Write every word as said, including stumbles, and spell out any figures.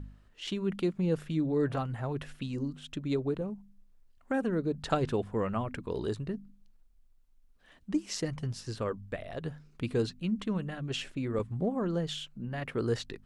She would give me a few words on how it feels to be a widow. Rather a good title for an article, isn't it? These sentences are bad because into an atmosphere of more or less naturalistic